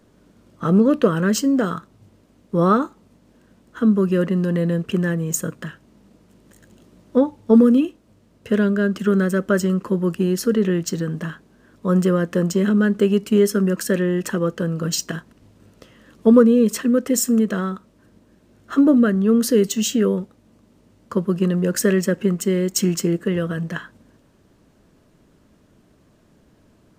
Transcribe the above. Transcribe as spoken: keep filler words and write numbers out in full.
아무것도 안 하신다. 와? 한복이 어린 눈에는 비난이 있었다. 어? 어머니? 벼랑간 뒤로 나자빠진 거북이 소리를 지른다. 언제 왔던지 한만떼기 뒤에서 멱살을 잡았던 것이다. 어머니, 잘못했습니다. 한 번만 용서해 주시오. 거북이는 멱살을 잡힌 채 질질 끌려간다.